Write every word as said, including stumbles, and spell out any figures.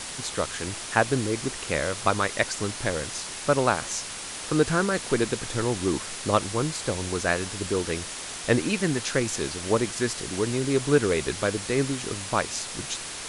instruction had been laid with care by my excellent parents, but alas, from the time I quitted the paternal roof, not one stone was added to the building, and even the traces of what existed were nearly obliterated by the deluge of vice which